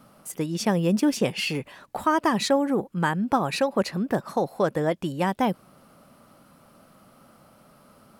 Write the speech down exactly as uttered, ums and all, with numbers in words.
的一项研究显示，夸大收入、瞒报生活成本后获得抵押贷款。